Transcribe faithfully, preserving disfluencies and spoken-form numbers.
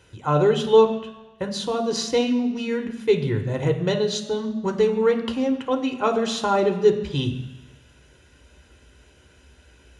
The others looked and saw the same weird figure that had menaced them when they were encamped on the other side of the peak.